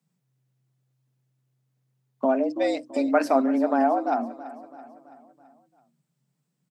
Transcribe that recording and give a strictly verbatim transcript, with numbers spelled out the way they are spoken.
College में एक बार sound निगम आया हुआ था।